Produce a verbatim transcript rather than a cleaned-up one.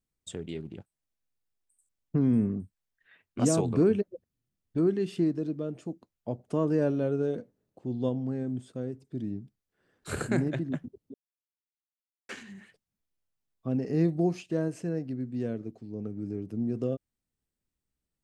söyleyebiliyor. Hmm. Nasıl Ya olur bu? böyle böyle şeyleri ben çok aptal yerlerde kullanmaya müsait biriyim. Ne bileyim, hani ev boş gelsene gibi bir yerde kullanabilirdim ya da